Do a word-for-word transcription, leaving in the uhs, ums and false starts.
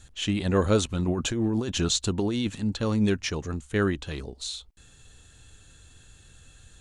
She and her husband were too religious to believe in telling their children fairy tales.